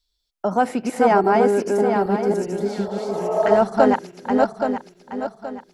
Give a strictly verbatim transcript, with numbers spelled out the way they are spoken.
refixer un rythme. Alors, comme, alors, comme, alors, comme,